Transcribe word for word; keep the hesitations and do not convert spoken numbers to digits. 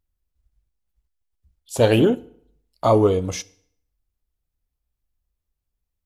Sérieux? Ah ouais, moi je...